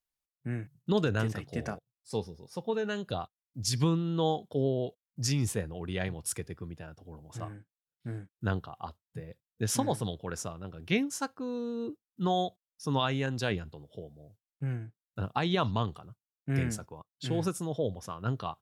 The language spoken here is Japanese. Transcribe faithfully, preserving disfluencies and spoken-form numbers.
うん、のでなんかこう、そうそうそう、そこでなんか自分のこう人生の折り合いもつけていくみたいなところもさ、うんうん、なんかあって、でそもそもこれさ、うん、なんか原作のそのアイアンジャイアントの方も、うん、アイアンマンかな、原作は、うん、小説の方もさ、なんか